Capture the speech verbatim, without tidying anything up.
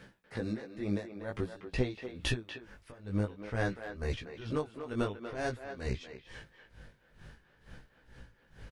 connecting that representation to fundamental transformation. There's no fundamental transformation